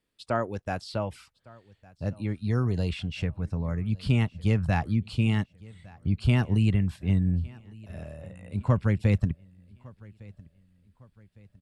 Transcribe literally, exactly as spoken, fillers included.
Start with that self, that your your relationship with the Lord. You can't give that. You can't you can't lead in in uh, incorporate faith and incorporate faith and incorporate faith.